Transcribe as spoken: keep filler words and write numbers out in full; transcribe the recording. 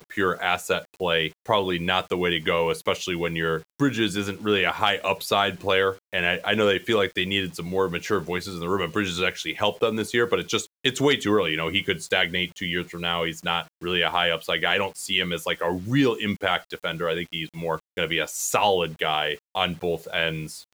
pure asset play, probably not the way to go, especially when your Bridges isn't really a high upside player. And I, I know they feel like they needed some more mature voices in the room, and Bridges has actually helped them this year, but it's just, it's way too early. You know, he could stagnate two years from now. He's not really a high upside guy. I don't see him as like a real impact defender. I think he's more going to be a solid guy on both ends.